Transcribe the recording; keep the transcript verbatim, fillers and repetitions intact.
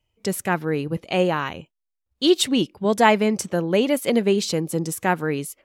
discovery with A I. Each week, we'll dive into the latest innovations and discoveries